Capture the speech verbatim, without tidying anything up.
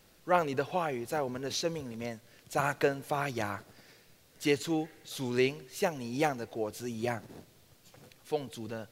让你的话语在我们的生命里面扎根发芽，结出属灵像你一样的果子一样。奉主的